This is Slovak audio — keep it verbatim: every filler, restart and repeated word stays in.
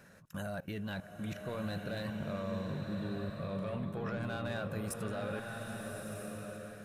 Jednak výškové metre budú veľmi požehnané a takisto záverečné